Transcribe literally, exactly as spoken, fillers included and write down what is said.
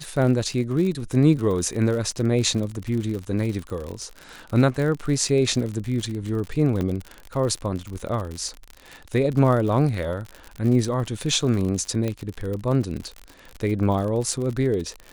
found that he agreed with the Negroes in their estimation of the beauty of the native girls, and that their appreciation of the beauty of European women corresponded with ours. They admire long hair and use artificial means to make it appear abundant. They admire also a beard,